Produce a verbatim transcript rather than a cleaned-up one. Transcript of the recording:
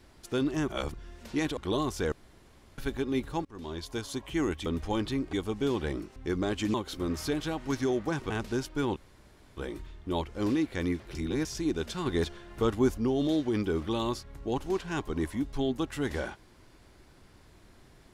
than ever, yet glass area significantly compromised the security and pointing of a building. Imagine marksman set up with your weapon at this building. Not only can you clearly see the target, but with normal window glass, what would happen if you pulled the trigger?